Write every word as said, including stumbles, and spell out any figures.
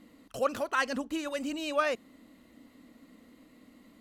คนเขาตายกันทุกที่ยกเว้นที่นี่เว้ย